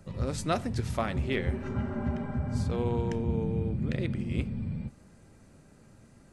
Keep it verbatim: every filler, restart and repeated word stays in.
There's nothing to find here. So maybe